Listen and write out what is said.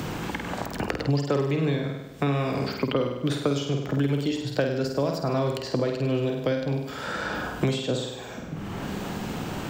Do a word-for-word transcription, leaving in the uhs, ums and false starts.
Потому что рубины э, что-то достаточно проблематично стали доставаться, а навыки собаке нужны. Поэтому мы сейчас